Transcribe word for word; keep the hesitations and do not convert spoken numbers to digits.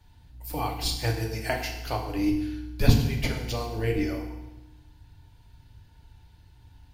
Fox, and in the action comedy Destiny Turns on the Radio.